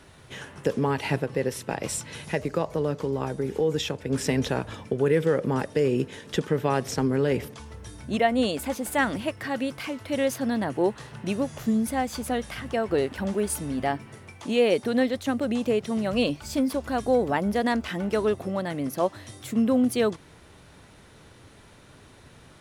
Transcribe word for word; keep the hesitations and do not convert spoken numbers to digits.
that might have a better space? Have you got the local library or the shopping centre or whatever it might be to provide some relief? 이란이 사실상 핵 합의 탈퇴를 선언하고 미국 군사시설 타격을 경고했습니다. 이에 도널드 트럼프 미 대통령이 신속하고 완전한 반격을 공언하면서 중동 지역